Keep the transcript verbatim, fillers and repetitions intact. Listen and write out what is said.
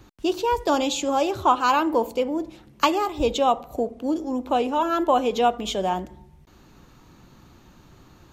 یکی از دانشجوهای خواهرم گفته بود اگر حجاب خوب بود اروپایی‌ها هم با حجاب می‌شدند.